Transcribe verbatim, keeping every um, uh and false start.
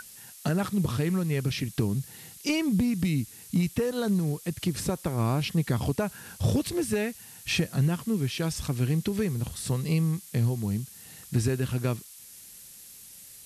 אנחנו בחיים לא נהיה בשלטון, אם ביבי ייתן לנו את כבשת הרעש, ניקח אותה, חוץ מזה שאנחנו וש"ס חברים טובים, אנחנו שונאים הומואים, וזה דרך אגב